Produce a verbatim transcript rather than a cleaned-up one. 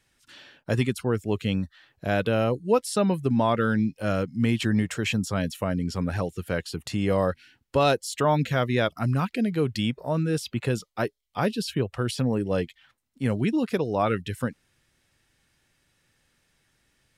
I think it's worth looking at uh, what some of the modern uh, major nutrition science findings on the health effects of tea are. But strong caveat, I'm not going to go deep on this because I, I just feel personally like, you know, we look at a lot of different